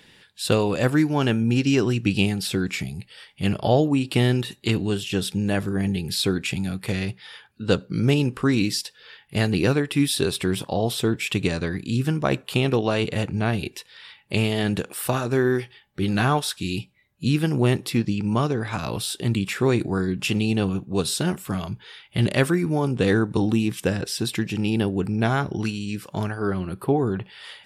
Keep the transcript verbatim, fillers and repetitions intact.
So everyone immediately began searching, and all weekend it was just never-ending searching, okay? The main priest and the other two sisters all searched together, even by candlelight at night, and Father Banowski even went to the mother house in Detroit where Janina was sent from, and everyone there believed that Sister Janina would not leave on her own accord,